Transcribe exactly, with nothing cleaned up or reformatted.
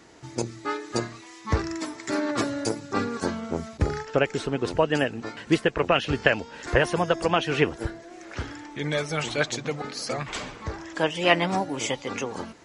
Rekli su mi, gospodine, vi ste promašili temu. Pa ja sam onda promašio život. I ne znam šta će da bude sam. Kaže, ja ne mogu više te čuvam.